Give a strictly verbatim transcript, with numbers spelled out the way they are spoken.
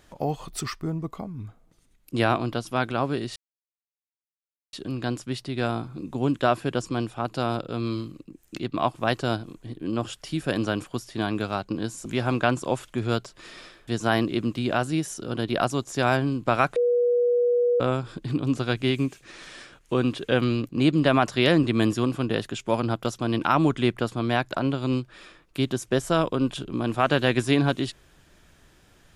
auch zu spüren bekommen. Ja, und das war, glaube ich, ein ganz wichtiger Grund dafür, dass mein Vater ähm, eben auch weiter noch tiefer in seinen Frust hineingeraten ist. Wir haben ganz oft gehört, wir seien eben die Assis oder die asozialen Barack äh, in unserer Gegend. Und ähm, neben der materiellen Dimension, von der ich gesprochen habe, dass man in Armut lebt, dass man merkt, anderen geht es besser. Und mein Vater, der gesehen hat, ich